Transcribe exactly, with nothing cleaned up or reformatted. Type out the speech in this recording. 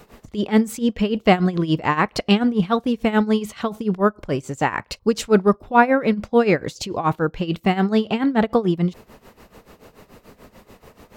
the N C Paid Family Leave Act, and the Healthy Families, Healthy Workplaces Act, which would require employers to offer paid family and medical leave insurance.